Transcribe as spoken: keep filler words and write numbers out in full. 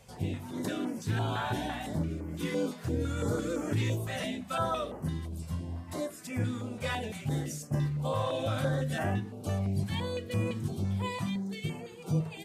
If no time you could, if it ain't both, it's you gotta be this more than. Baby,